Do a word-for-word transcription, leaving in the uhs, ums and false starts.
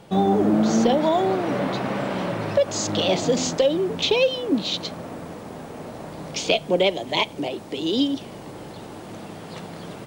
Old, so old, but scarce a stone changed, except whatever that may be.